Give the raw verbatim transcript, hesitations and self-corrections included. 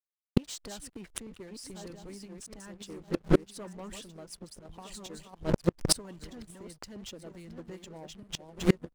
Each dusky figure seemed a breathing statue, so motionless was the posture, so intense the attention of the individual.